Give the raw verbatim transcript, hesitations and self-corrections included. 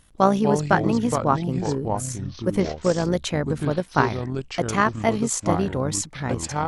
While he was buttoning his walking boots, with his foot on the chair before the fire, a tap at his study door surprised him.